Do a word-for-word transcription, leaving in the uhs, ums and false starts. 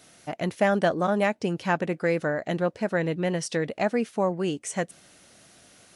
and found that long-acting cabotegravir and rilpivirine administered every four weeks had